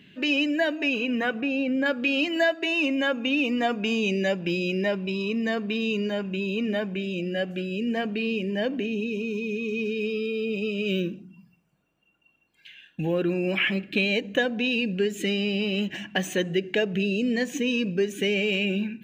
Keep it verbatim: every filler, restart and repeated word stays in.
नबी नबी नबी नबी नबी नबी नबी नबी नबी नबी नबी नबी नबी नबी वो रूह के तबीब से असद कभी नसीब से